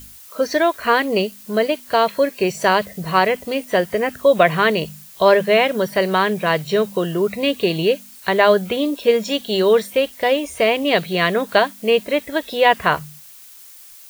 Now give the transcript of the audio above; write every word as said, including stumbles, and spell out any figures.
खुसरो खान ने मलिक काफूर के साथ भारत में सल्तनत को बढ़ाने और गैर मुसलमान राज्यों को लूटने के लिए अलाउद्दीन खिलजी की ओर से कई सैन्य अभियानों का नेतृत्व किया था।